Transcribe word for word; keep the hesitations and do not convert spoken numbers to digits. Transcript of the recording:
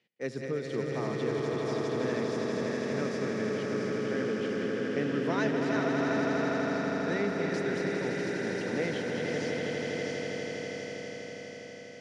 as opposed to apologetics, systematics, counseling ministry, prayer ministry, and revival sound. They think there's a cultural transformation.